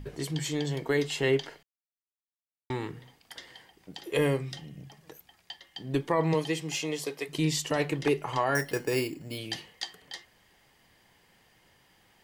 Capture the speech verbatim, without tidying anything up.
This machine is in great shape. Mm. Uh, the problem with this machine is that the keys strike a bit hard, that they the